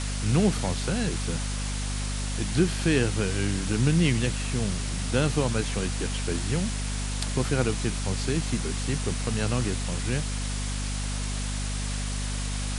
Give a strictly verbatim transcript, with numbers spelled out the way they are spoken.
non française de faire, de mener une action d'information et de persuasion pour faire adopter le français, si possible, comme première langue étrangère